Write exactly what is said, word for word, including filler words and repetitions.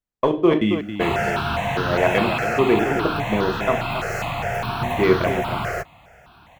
auto y pues, agarremos esto de gusto, negociamos. Que